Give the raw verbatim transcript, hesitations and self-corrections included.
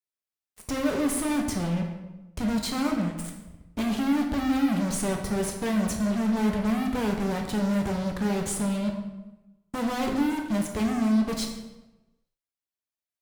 Still it was said to her, to be childless, and he had bemoaned himself to his friends when he laid one baby after another in the grave, saying, The white man has been me which